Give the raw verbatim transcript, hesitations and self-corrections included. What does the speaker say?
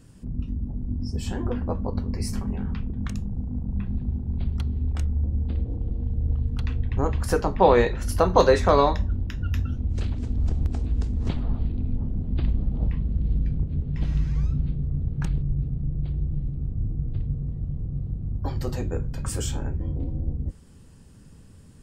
Słyszałem go chyba po tej stronie. No, chcę tam poje... chcę tam podejść, halo? On tutaj był, tak słyszałem.